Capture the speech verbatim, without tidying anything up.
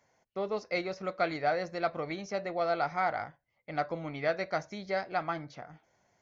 Todos ellos localidades de la provincia de Guadalajara, en la comunidad de Castilla-La Mancha.